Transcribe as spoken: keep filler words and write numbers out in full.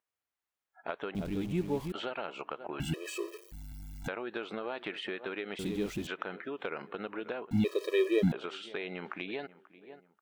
А то не приведи Бог заразу какую-то несут. Второй дознаватель, все это время сидевший за компьютером, понаблюдав некоторое время за состоянием клиента,